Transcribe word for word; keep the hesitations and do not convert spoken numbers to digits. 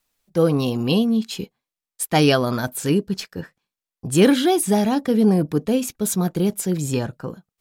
Тония Меничи стояла на цыпочках, держась за раковину и пытаясь посмотреться в зеркало.